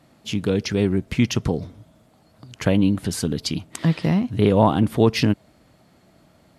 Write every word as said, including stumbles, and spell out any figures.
You go to a reputable training facility. Okay. There are unfortunate